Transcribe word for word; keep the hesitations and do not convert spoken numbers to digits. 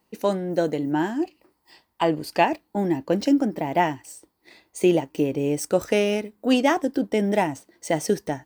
el fondo del mar, al buscar una concha encontrarás. Si la quieres coger, cuidado tú tendrás. Se asusta,